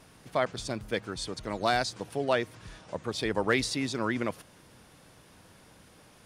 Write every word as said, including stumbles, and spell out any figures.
five percent thicker, so it's going to last the full life, or per se, of a race season, or even a